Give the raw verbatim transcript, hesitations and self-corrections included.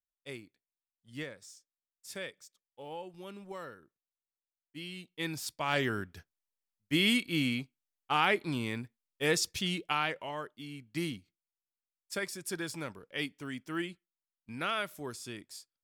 eight. Yes, text all one word. Be inspired. B E I N S P I R E D. Text it to this number, eight three three, nine four six,